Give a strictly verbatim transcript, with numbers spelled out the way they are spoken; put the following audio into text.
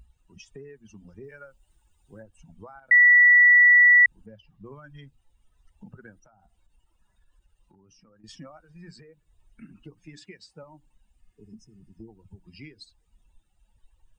o Esteves, o Moreira, o Edson Duarte, o Décio Doni, cumprimentar os senhores e senhoras e dizer que eu fiz questão, ele me deu há poucos dias,